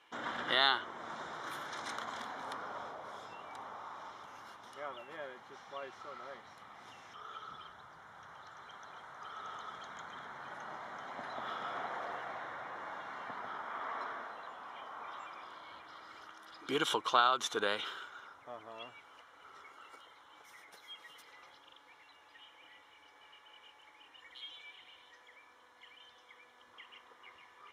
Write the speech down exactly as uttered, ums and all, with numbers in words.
Yeah. Yeah, yeah, it just flies so nice. Beautiful clouds today. Uh-huh.